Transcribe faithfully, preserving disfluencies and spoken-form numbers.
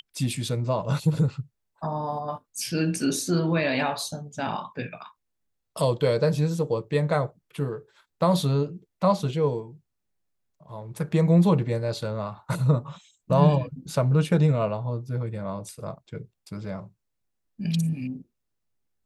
继续深造了。哦，辞职是为了要深造，对吧？哦，对，但其实是我边干，就是当时当时就，嗯，在边工作就边在申啊，然后嗯什么都确定了，然后最后一天然后辞了，就就这样。嗯。